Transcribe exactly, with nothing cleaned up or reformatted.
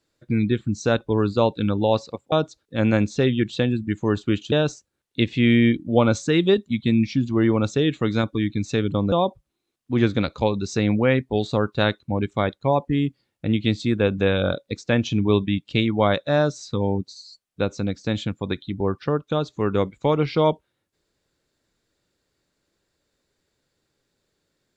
in a different set will result in a loss of odds, and then save your changes before you switch to yes. If you want to save it, you can choose where you want to save it. For example, you can save it on the top. We're just going to call it the same way, Pulsar Tech modified copy. And you can see that the extension will be K Y S. So it's, that's an extension for the keyboard shortcuts for Adobe Photoshop.